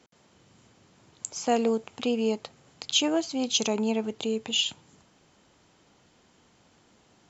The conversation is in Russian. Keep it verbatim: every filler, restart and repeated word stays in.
салют привет ты чего с вечера нервы трепишь